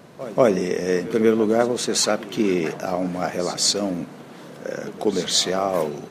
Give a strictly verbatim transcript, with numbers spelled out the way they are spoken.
Olha, em primeiro lugar, você sabe que há uma relação eh, comercial